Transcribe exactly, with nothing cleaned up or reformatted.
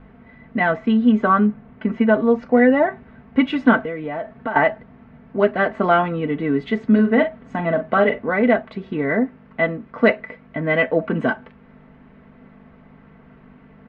Now see, he's on, can see that little square there? Picture's not there yet, but what that's allowing you to do is just move it. So I'm going to butt it right up to here and click, and then it opens up.